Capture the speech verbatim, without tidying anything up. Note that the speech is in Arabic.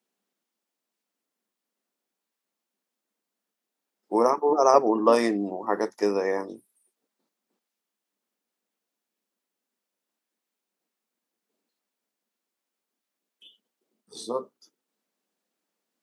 ولعبوا بقى ألعاب أونلاين وحاجات كده يعني. بالضبط.